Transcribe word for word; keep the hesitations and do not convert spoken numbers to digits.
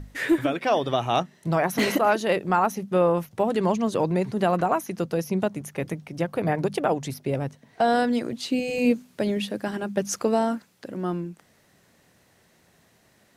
Veľká odvaha. No ja som myslela, že mala si v, v pohode možnosť odmietnúť, ale dala si to, to je sympatické. Tak ďakujeme. A kto teba učí spievať? Uh, mne učí pani učiteľka Hana Pecková, ktorú mám